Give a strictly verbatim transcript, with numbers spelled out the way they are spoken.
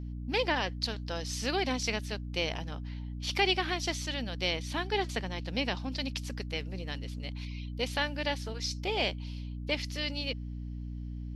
目がちょっとすごい乱視が強くて、あの、光が反射するので、サングラスがないと目が本当にきつくて無理なんですね。で、サングラスをして、で、普通に